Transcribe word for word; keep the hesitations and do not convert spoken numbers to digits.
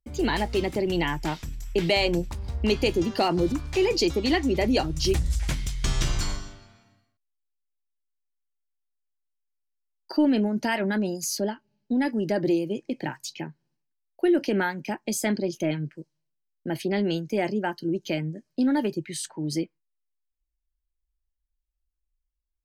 settimana appena terminata. Ebbene, mettetevi comodi e leggetevi la guida di oggi. Come montare una mensola, una guida breve e pratica. Quello che manca è sempre il tempo, ma finalmente è arrivato il weekend e non avete più scuse.